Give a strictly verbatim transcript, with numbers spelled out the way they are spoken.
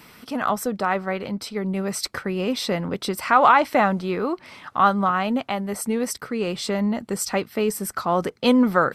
You can also dive right into your newest creation, which is how I found you online. And this newest creation, this typeface is called Invert.